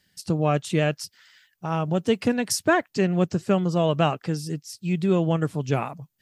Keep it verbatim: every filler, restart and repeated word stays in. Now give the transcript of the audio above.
to watch yet, uh, what they can expect and what the film is all about, because it's you do a wonderful job.